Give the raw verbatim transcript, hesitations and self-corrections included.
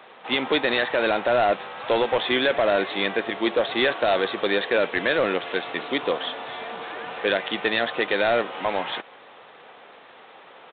tiempo y tenías que adelantar a todo posible para el siguiente circuito, así hasta a ver si podías quedar primero en los tres circuitos. Pero aquí teníamos que quedar, vamos,